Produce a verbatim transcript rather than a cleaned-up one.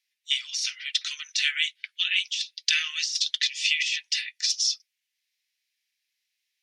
He also wrote commentary on ancient Taoist and Confucian texts.